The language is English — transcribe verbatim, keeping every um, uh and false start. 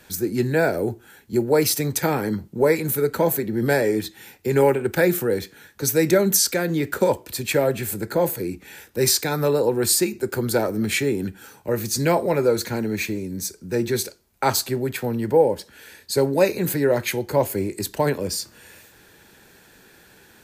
that you know you're wasting time waiting for the coffee to be made in order to pay for it, because they don't scan your cup to charge you for the coffee. They scan the little receipt that comes out of the machine, or if it's not one of those kind of machines, they just ask you which one you bought. So waiting for your actual coffee is pointless.